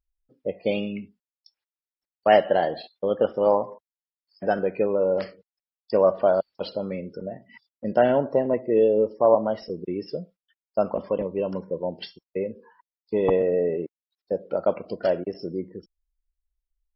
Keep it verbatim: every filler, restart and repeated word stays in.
é quem vai atrás. A outra só dando aquele, aquele afastamento, né? Então é um tema que fala mais sobre isso. Portanto, quando forem ouvir a música vão perceber que acaba por tocar isso, de que